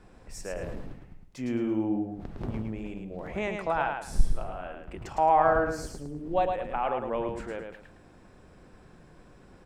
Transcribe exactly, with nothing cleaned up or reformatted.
I said, do you mean more hand claps, uh, guitars? What about a road trip